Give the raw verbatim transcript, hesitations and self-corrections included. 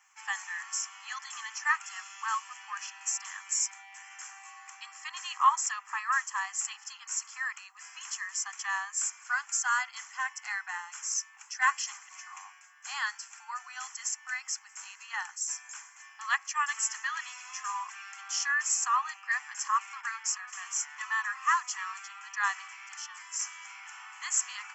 fenders, yielding an attractive, well-proportioned stance. Infiniti also prioritized safety and security with features such as front-side impact airbags, traction control, and four-wheel disc brakes with A B S. Electronic stability control ensures solid grip atop the road surface, no matter how challenging the driving conditions. This vehicle